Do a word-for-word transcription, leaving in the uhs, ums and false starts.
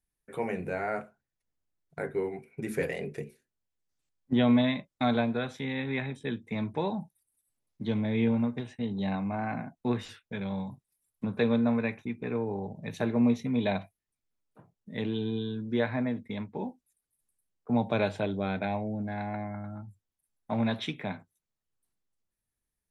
recomendar algo diferente. Yo me, hablando así de viajes del tiempo, yo me vi uno que se llama, uy, pero no tengo el nombre aquí, pero es algo muy similar. Él viaja en el tiempo como para salvar a una, a una chica.